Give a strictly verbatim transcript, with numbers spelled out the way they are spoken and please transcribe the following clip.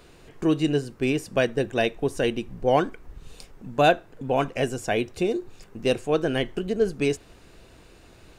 nitrogenous base by the glycosidic bond, but bond as a side chain. Therefore, the nitrogenous base